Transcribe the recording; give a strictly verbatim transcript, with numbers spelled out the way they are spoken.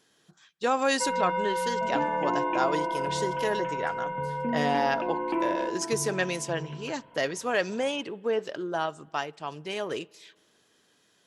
Jag var ju såklart nyfiken på detta och gick in och kikade lite grann. Eh, och eh, ska vi se om jag minns vad den heter. Visst var det Made with Love by Tom Daley.